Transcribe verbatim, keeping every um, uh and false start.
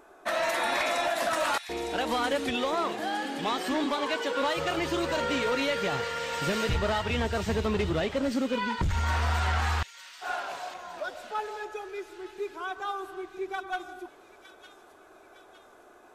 अरे वारे पिल्लो, मासूम बन के चतुराई करनी शुरू कर दी। और ये क्या, जब मेरी बराबरी ना कर सके तो मेरी बुराई करनी शुरू कर दी। बचपन में जो मिस मिट्टी खाता उस मिट्टी का कर्ज